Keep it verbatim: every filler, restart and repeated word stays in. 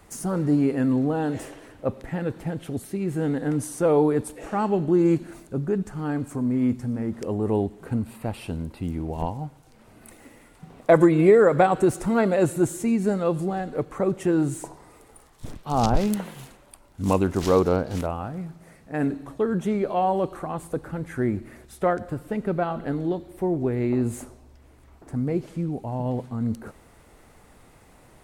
Sunday in Lent, a penitential season, and so it's probably a good time for me to make a little confession to you all. Every year about this time, as the season of Lent approaches, I, Mother Dorota and I, and clergy all across the country start to think about and look for ways to make you all uncomfortable.